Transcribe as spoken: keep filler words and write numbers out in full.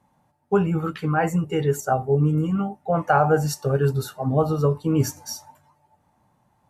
O livro que mais interessava o menino contava as histórias dos famosos alquimistas.